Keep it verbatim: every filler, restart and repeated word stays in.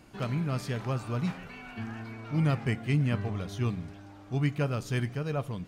camino hacia Guasdualito, una pequeña población ubicada cerca de la frontera.